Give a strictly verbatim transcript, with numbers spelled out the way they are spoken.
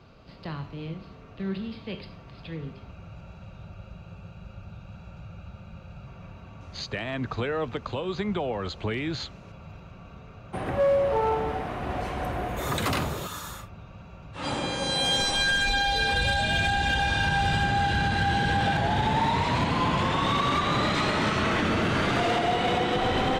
Stop is thirty-sixth Street. Stand clear of the closing doors, please.